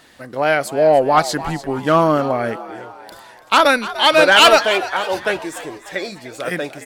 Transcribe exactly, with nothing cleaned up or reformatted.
a glass wall watching people yawn like. I don't. I don't. But I don't I don't think. I don't think it's contagious. I it, think it's